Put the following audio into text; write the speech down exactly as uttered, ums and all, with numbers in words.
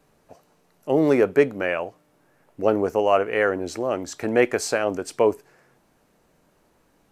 Only a big male, one with a lot of air in his lungs, can make a sound that's both